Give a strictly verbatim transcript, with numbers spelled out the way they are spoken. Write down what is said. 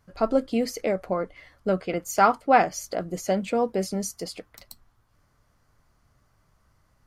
a public-use airport located southwest of the central business district.